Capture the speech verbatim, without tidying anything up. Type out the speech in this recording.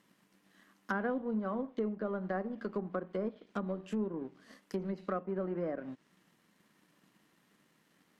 Ara el bunyol té un calendari que comparteix amb el xurro, que és més propi de l'hivern.